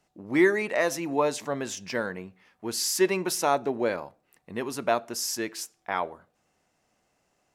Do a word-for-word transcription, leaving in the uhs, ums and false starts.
wearied as he was from his journey, was sitting beside the well, and it was about the sixth hour.